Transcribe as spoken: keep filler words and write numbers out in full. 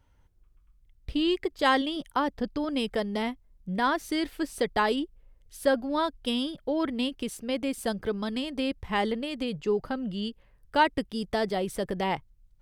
ठीक चाल्लीं हत्थ धोने कन्नै ना सिर्फ स्टाई सगुआं केईं होरनें किस्में दे संक्रमणें दे फैलने दे जोखम गी घट्ट कीता जाई सकदा ऐ।